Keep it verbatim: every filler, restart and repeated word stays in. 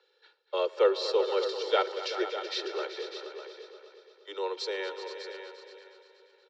uh, thirst so much that you gotta contribute to shit like that. You know what I'm saying?